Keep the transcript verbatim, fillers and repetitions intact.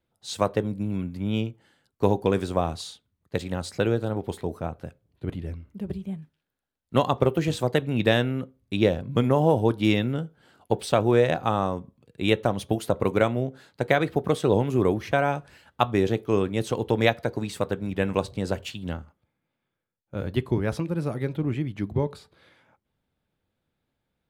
svatebním dni kohokoliv z vás, kteří nás sledujete nebo posloucháte. Dobrý den. Dobrý den. No a protože svatební den je mnoho hodin, obsahuje a je tam spousta programů, tak já bych poprosil Honzu Roušara, aby řekl něco o tom, jak takový svatební den vlastně začíná. Děkuji. Já jsem tady za agenturu Živý Jukebox.